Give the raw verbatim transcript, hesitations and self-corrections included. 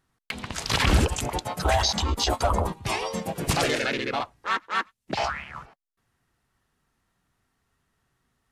Class teacher go.